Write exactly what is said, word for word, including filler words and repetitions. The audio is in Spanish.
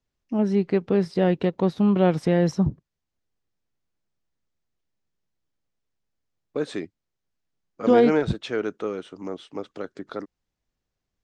Así que pues ya hay que acostumbrarse a eso. Pues sí, a ¿Tú mí se ahí me hace chévere todo eso, es más, más práctica.